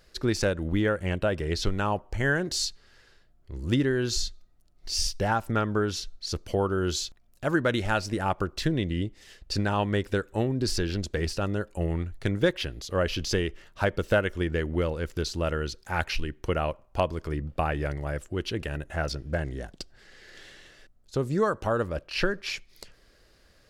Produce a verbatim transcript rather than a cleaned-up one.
basically said, we are anti-gay. So now parents, leaders, staff members, supporters, everybody has the opportunity to now make their own decisions based on their own convictions. Or I should say, hypothetically, they will if this letter is actually put out publicly by Young Life, which again, it hasn't been yet. So if you are part of a church,